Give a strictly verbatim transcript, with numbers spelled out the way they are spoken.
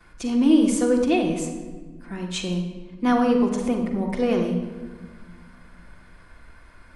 Dear me, so it is, cried she, now able to think more clearly.